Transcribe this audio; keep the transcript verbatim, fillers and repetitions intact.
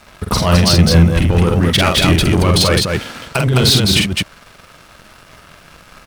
clients and, and people that reach out to you to the website. I'm going to assume that you